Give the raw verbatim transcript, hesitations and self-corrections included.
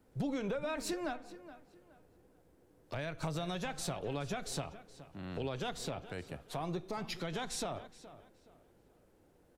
Bugün de versinler. Eğer kazanacaksa, olacaksa, hmm. olacaksa, Peki. sandıktan çıkacaksa